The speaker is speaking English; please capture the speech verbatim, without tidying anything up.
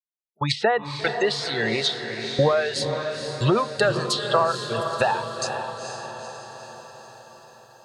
we said for this series was Luke doesn't start with that.